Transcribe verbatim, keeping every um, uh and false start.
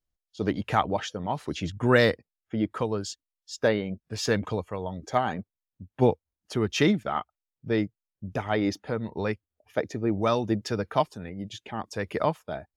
so that you can't wash them off, which is great for your colours staying the same colour for a long time. But to achieve that, the dye is permanently, effectively welded to the cotton and you just can't take it off there.